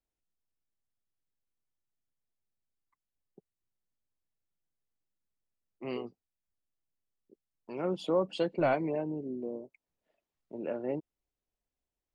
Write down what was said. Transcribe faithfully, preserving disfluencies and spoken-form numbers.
إمم. لأ بس هو بشكل عام يعني ال الأغاني